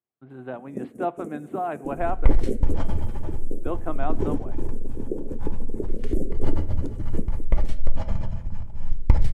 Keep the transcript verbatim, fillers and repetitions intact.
is that when you stuff them inside, what happens? They'll come out some way.